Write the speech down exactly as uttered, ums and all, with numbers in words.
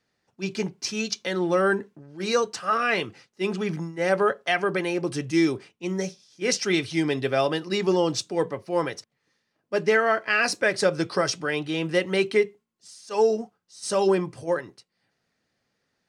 We can teach and learn real time, things we've never, ever been able to do in the history of human development, leave alone sport performance. But there are aspects of the Crush Brain Game that make it so, so important.